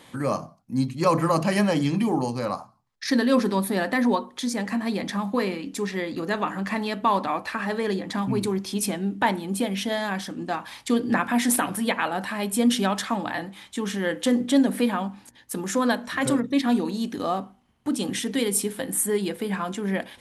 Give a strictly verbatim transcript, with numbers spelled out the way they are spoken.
是吧？你要知道，他现在已经六十多岁了。是的，六十多岁了。但是我之前看他演唱会，就是有在网上看那些报道，他还为了演唱会就嗯，是提前半年健身啊什么的，就哪怕是嗓子哑了，他还坚持要唱完，就是真真的非常，怎么说呢？他就是非常有艺德，不仅是对得起粉丝，也非常就是